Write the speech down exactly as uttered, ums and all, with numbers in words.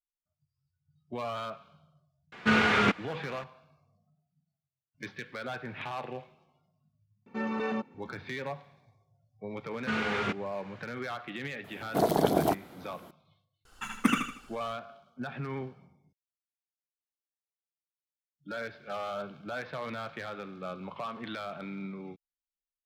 وظفر باستقبالات حارة وكثيرة ومتنوعة في جميع الجهات التي زارت. ونحن لا يسعنا في هذا المقام إلا أن